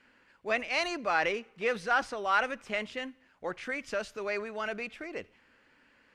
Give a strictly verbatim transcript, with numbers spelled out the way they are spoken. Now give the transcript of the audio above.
when anybody gives us a lot of attention or treats us the way we want to be treated.